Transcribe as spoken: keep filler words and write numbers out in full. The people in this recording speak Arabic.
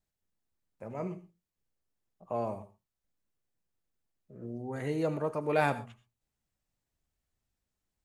تمام. اه. وهي مرات ابو لهب.